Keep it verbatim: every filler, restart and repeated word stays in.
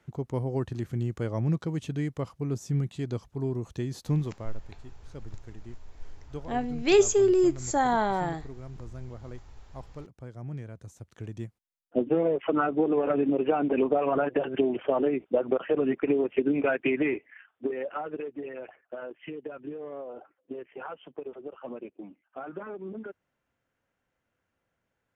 کو په هغو ټلیفوني پیغامونو کوي چې دوی په خپلو سیمو کې د خپلو روغتیایي ستونزو په اړه پکې خبرې کړي دي. Veselița! Program د زنګ وهلی او خپل پیغامونه یې راته ثبت کړي دي. زه ثناګل ولد مرجان د لوګر ولایت د حضرت ولسوالۍ د اکبرخیل لیکلي اوسېدونکی پیلې د ادرې د سی ډبلیو د صحت سپروایزر خبرې کوم. البته موږ